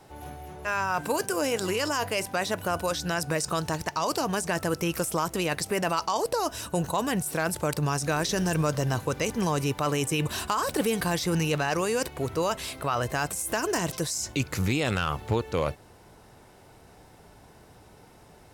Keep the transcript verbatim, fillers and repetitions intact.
Putu ir lielākais pašapkalpošanās bez kontakta auto mazgātavu tīkls Latvijā, kas piedāvā auto un komandas transportu mazgāšanu ar modernāko tehnoloģiju palīdzību, ātri, vienkārši un ievērojot Puto kvalitātes standartus. Ikvienā Puto